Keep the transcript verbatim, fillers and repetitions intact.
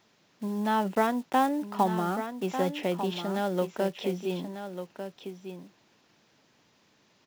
Navratan Korma is a traditional local cuisine.